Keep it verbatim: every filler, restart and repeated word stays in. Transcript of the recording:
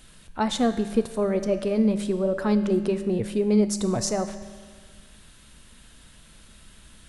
I shall be fit for it again if you will kindly give me a few minutes to myself.